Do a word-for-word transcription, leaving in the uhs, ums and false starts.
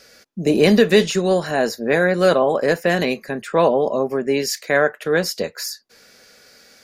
The individual has very little, if any, control over these characteristics.